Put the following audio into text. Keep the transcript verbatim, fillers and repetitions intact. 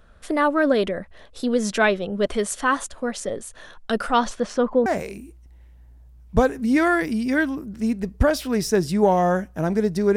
An hour later, he was driving with his fast horses across the Sokol. Hey, but you're you're the, the press release says you are, and I'm going to do it.